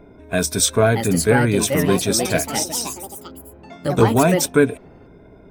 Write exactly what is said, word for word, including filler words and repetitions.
as described, as described in various, in various religious, religious texts. texts. The, the widespread